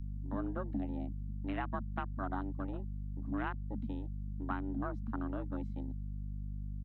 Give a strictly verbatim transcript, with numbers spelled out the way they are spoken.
বন্দুকধাৰীয়ে নিৰাপত্তা প্ৰদান কৰি ঘোঁৰাত উঠি বান্ধৰ স্থানলৈ গৈছিল।